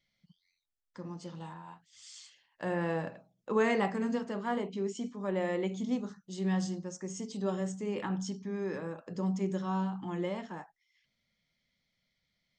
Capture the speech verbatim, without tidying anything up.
comment dire, la, euh, ouais, la colonne vertébrale et puis aussi pour le- l'équilibre, j'imagine. Parce que si tu dois rester un petit peu euh, dans tes draps en l'air,